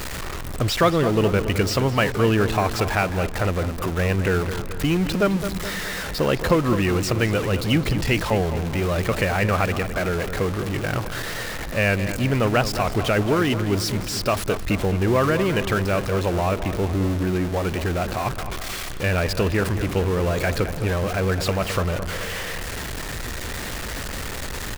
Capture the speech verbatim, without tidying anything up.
I'm struggling a little bit because some of my earlier talks have had like kind of a grander theme to them. So like code review is something that like you can take home and be like, okay, I know how to get better at code review now. And even the REST talk, which I worried was stuff that people knew already, and it turns out there was a lot of people who really wanted to hear that talk. And I still hear from people who are like, I took, you know, I learned so much from it.